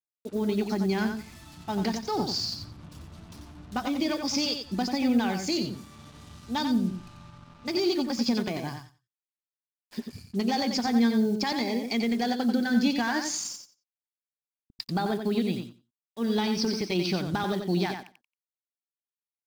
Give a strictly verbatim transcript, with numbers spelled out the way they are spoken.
kukunin yung kanyang panggastos. Baka hindi raw kasi basta yung nursing. Nag, naglilikom kasi siya ng pera. Nagla-live sa kanyang channel and then naglalapag doon ng GCash. Bawal po yun eh. Online solicitation. Bawal po yan.